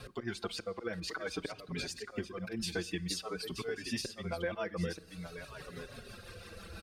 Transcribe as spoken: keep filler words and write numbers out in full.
põhjustab seda põlemisgaasi jahtumisest tekkiv kondensväsi, mis salvestub rööri sissepinnale ja aegamööda.